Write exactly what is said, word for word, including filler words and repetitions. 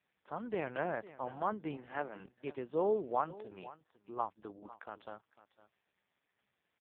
Sunday on earth or Monday in heaven, it is all one to me, laughed the woodcutter.